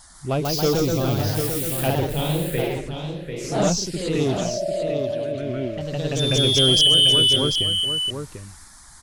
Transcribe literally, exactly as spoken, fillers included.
Like, like so designed, at the time faith, left the stage, and the very working.